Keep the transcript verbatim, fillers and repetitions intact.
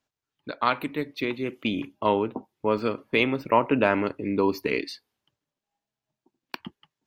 The architect J J P Oud was a famous Rotterdammer in those days.